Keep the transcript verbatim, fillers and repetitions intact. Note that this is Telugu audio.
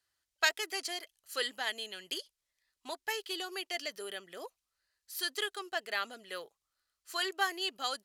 పకదఝర్ ఫుల్బానీ నుండి ముప్పై కిలోమీటర్ల దూరంలో సుద్రుకుంప గ్రామంలో ఫుల్బానీ బౌద్ధ